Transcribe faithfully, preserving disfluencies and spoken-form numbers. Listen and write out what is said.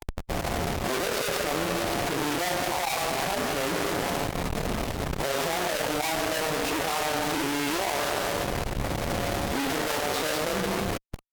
The system to prevent cross country, for example, if you want to go from Chicago to New York, you develop a system